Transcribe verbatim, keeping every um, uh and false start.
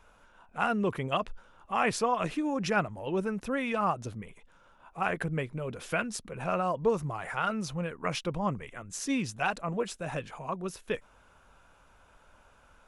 And looking up, I saw a huge animal within three yards of me. I could make no defence, but held out both my hands when it rushed upon me, and seized that on which the hedgehog was fixed.